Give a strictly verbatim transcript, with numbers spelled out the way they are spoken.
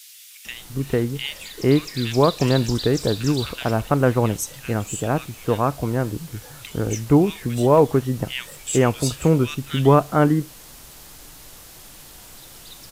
bouteilles et tu vois combien de bouteilles tu as bu à la fin de la journée. Et dans ces cas-là, tu sauras combien de, de, euh, d'eau tu bois au quotidien. Et en fonction de si tu bois un litre